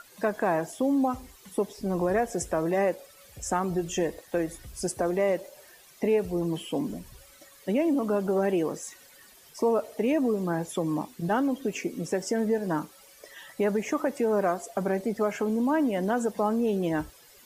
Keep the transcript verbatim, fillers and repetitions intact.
какая сумма, собственно говоря, составляет сам бюджет, то есть составляет требуемую сумму. Но я немного оговорилась. Слово «требуемая сумма» в данном случае не совсем верна. Я бы еще хотела раз обратить ваше внимание на заполнение